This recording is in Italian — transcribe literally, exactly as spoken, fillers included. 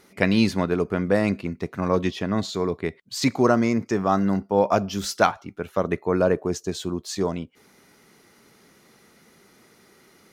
meccanismo dell'open banking, tecnologici e non solo, che sicuramente vanno un po' aggiustati per far decollare queste soluzioni.